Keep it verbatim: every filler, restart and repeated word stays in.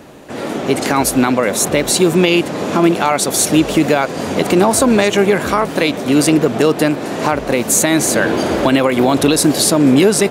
It counts the number of steps you've made, how many hours of sleep you got. It can also measure your heart rate using the built-in heart rate sensor. Whenever you want to listen to some music,